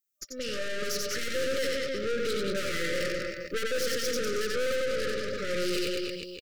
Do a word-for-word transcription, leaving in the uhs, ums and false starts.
Me was president Württemberg, representing the Liberal Political Party.